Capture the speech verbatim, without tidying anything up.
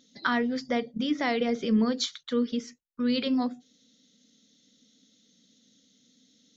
argues that these ideas emerged through his reading of